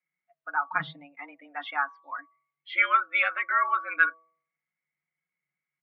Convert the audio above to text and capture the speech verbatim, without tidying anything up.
without questioning anything that she asked for. She was, the other girl was in the